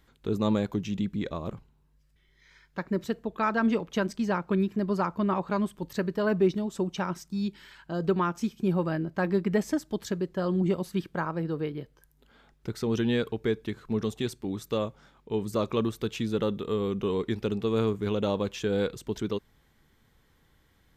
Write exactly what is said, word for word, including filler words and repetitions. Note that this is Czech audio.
To je známé jako G D P R. Tak nepředpokládám, že občanský zákoník nebo zákon na ochranu spotřebitele je běžnou součástí domácích knihoven. Tak kde se spotřebitel může o svých právech dovědět? Tak samozřejmě opět těch možností je spousta. V základu stačí zadat do internetového vyhledávače spotřebitel.